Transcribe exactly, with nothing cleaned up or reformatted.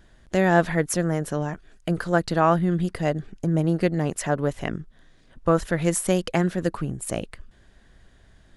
Thereof heard Sir Launcelot, and collected all whom he could, and many good knights held with him, both for his sake and for the queen's sake.